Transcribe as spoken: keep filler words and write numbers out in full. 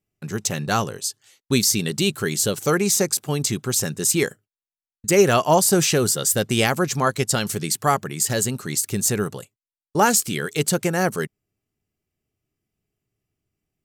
hundred ten dollars. We've seen a decrease of thirty-six point two percent this year. Data also shows us that the average market time for these properties has increased considerably. Last year, it took an average